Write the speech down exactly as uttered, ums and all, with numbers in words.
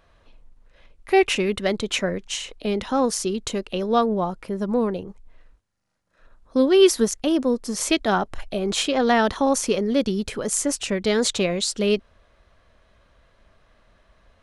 Gertrude went to church, and Halsey took a long walk in the morning. Louise was able to sit up, and she allowed Halsey and Liddy to assist her downstairs late.